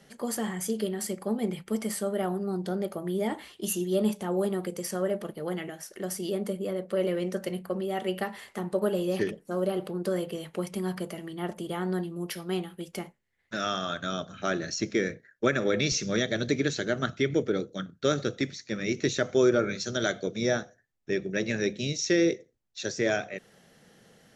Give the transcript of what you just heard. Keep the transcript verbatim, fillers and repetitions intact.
Cosas así que no se comen, después te sobra un montón de comida y si bien está bueno que te sobre porque bueno, los, los siguientes días después del evento tenés comida rica, tampoco la idea es que Sí. sobre al punto de que después tengas que terminar tirando ni mucho menos, ¿viste? No, no, más vale. Así que, bueno, buenísimo, Bianca. No te quiero sacar más tiempo, pero con todos estos tips que me diste, ya puedo ir organizando la comida de cumpleaños de quince, ya sea